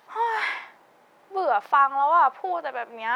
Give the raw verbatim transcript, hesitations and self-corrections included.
เบื่อฟังแล้วอ่ะพูดแต่แบบเนี้ย